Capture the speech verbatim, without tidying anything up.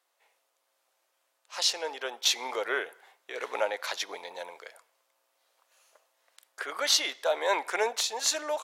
하시는 이런 증거를 여러분 안에 가지고 있느냐는 거예요. 그것이 있다면 그는 진실로